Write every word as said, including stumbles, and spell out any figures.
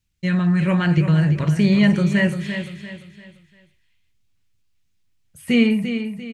idioma muy romántico de por sí, entonces sí,